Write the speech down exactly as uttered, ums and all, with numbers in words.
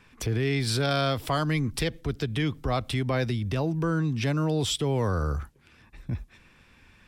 Today's uh, farming tip with the Duke brought to you by the Delburn General Store.